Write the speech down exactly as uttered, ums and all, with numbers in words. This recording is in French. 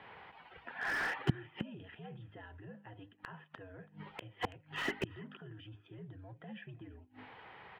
Ceci est réalisable avec After Effects et d'autres logiciels de montage vidéo.